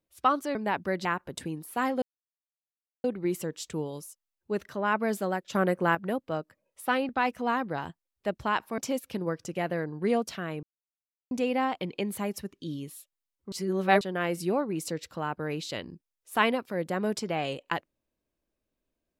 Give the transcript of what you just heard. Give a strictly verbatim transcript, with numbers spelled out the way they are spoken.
sponsored from that bridge gap between siloed research tools. With Collabra's electronic lab notebook, signed by Collabra, the platform scientists can work together in real time, data and insights with ease. To revolutionize your research collaboration, sign up for a demo today at